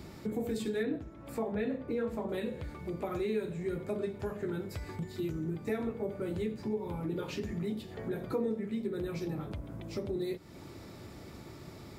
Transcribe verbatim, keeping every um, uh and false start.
Professionnel, formel et informel. On parlait du public procurement, qui est le terme employé pour les marchés publics ou la commande publique de manière générale. Je crois qu'on est